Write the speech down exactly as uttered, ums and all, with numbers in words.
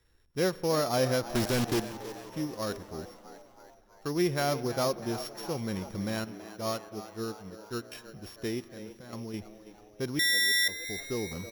Therefore I have presented few articles. For we have without this so many commands God to observe in the church, the state, and the family, that we cannot fulfill them.